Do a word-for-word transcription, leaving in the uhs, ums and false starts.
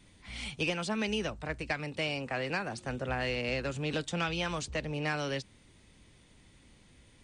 y que nos han venido prácticamente encadenadas. Tanto la de dos mil ocho no habíamos terminado de